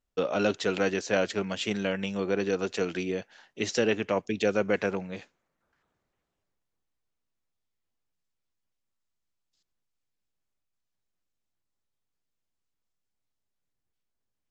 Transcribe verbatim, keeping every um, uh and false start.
अलग चल रहा है, जैसे आजकल मशीन लर्निंग वगैरह ज्यादा चल रही है, इस तरह के टॉपिक ज्यादा बेटर होंगे।